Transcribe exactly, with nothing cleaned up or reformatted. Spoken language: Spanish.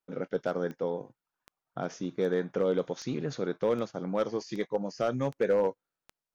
respetar del todo. Así que dentro de lo posible, sobre todo en los almuerzos, sí que como sano, pero